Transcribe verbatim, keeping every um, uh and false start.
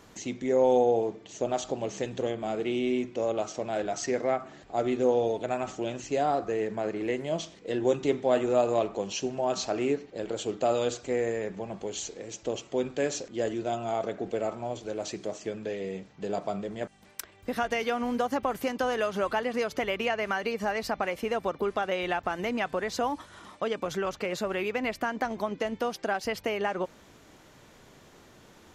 principio, zonas como el centro de Madrid, toda la zona de la sierra, ha habido gran afluencia de madrileños. El buen tiempo ha ayudado al consumo, al salir. El resultado es que, bueno, pues estos puentes ya ayudan a recuperarnos de la situación de, de la pandemia. Fíjate, John, un doce por ciento de los locales de hostelería de Madrid ha desaparecido por culpa de la pandemia. Por eso, oye, pues los que sobreviven están tan contentos tras este largo